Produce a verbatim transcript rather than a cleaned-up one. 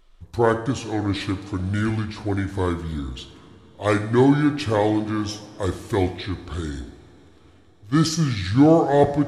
Practice ownership for nearly twenty-five years. I know your challenges, I felt your pain. This is your opportunity